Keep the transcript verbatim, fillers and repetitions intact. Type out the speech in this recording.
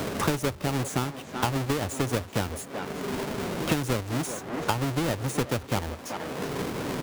treize heures quarante-cinq, arrivée à seize heures quinze. quinze heures dix, arrivée à dix-sept heures quarante.